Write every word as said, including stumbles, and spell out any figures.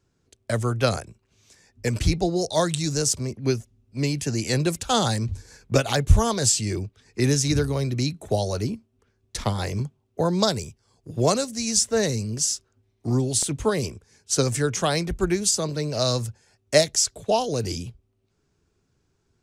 ever done. And people will argue this me, with me to the end of time, but I promise you it is either going to be quality, time, or money. One of these things rules supreme. So if you're trying to produce something of X quality,